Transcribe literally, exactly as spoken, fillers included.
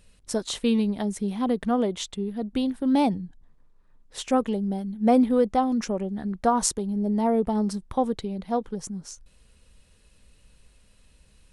Such feeling as he had acknowledged to had been for men. Struggling men, men who were downtrodden and gasping in the narrow bounds of poverty and helplessness.